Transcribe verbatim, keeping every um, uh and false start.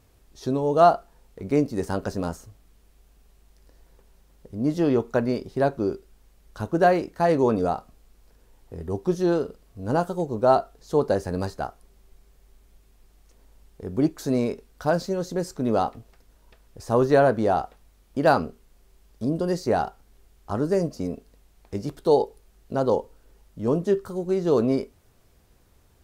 首脳が現地で参加します。にじゅうよっかに開く拡大会合にはろくじゅうななかこくが招待されました。ブリックスに関心を示す国はサウジアラビア、イラン、インドネシア、アルゼンチン、エジプトなどよんじゅっかこく以上に